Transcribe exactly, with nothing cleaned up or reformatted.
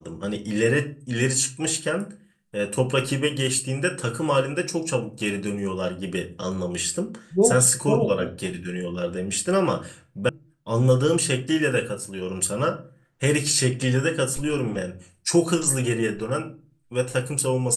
Hani ileri ileri çıkmışken e, top rakibe geçtiğinde takım halinde çok çabuk geri dönüyorlar gibi anlamıştım. Sen Yok skor olarak şöyle. geri dönüyorlar demiştin ama ben anladığım şekliyle de katılıyorum sana. Her iki şekliyle de katılıyorum ben. Çok hızlı geriye dönen ve takım savunması